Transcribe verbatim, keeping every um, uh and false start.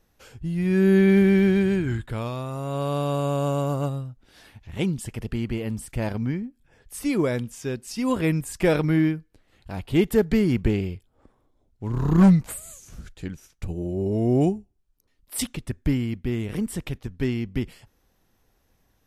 Juka. Rinske de baby en skermu. Ziuense, ziurinskärmy. Rakete baby. Rumpf, tilf to. Zickete baby, rinsekete baby.